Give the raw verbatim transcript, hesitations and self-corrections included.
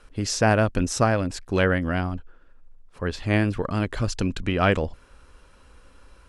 He sat up in silence, glaring round, for his hands were unaccustomed to be idle.